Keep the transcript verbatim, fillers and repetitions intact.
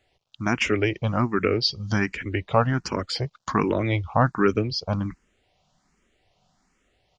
Naturally, in overdose, they can be cardiotoxic, prolonging heart rhythms and infecting the lungs.